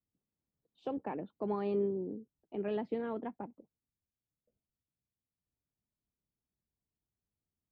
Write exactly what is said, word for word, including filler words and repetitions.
Son caros, como en, en relación a otras partes.